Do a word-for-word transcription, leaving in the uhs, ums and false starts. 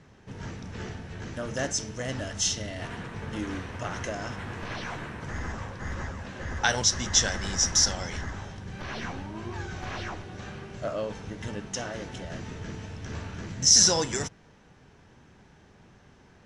No, that's Rena-chan, you baka. I don't speak Chinese, I'm sorry. Uh-oh, you're gonna die again. This is all your